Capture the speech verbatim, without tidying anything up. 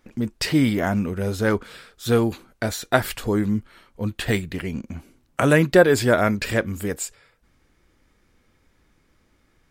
mit Tee an oder so, so as Afthäuben und Tee trinken. Allein das ist ja ein Treppenwitz.